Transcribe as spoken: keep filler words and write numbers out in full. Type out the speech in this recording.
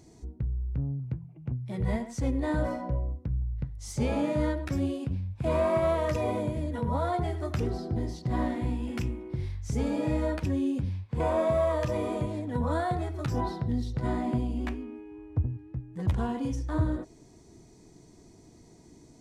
And that's enough. Simply having a wonderful Christmas time. Simply having a wonderful Christmas time. The party's on.